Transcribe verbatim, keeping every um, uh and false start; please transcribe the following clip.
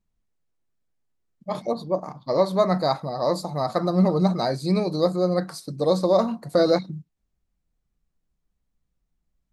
ما خلاص بقى، خلاص بقى، انا ك- احنا خلاص احنا اخدنا منهم اللي احنا عايزينه، ودلوقتي بقى نركز في الدراسة بقى، كفاية ده.